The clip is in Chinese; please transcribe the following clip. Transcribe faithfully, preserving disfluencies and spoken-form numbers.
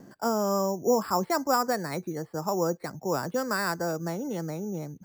呃，我好像不知道在哪一集的时候我有讲过啦，就是玛雅的每一年每一年